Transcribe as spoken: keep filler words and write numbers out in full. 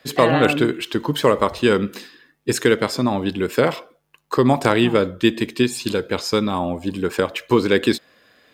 Pardon, euh... là, je te, je te coupe sur la partie euh, est-ce que la personne a envie de le faire ? Comment tu arrives à détecter si la personne a envie de le faire ? Tu poses la question